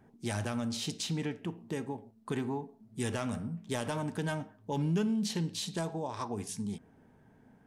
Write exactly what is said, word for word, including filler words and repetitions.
야당은 시치미를 뚝 떼고 그리고 여당은 야당은 그냥 없는 셈 치자고 하고 있으니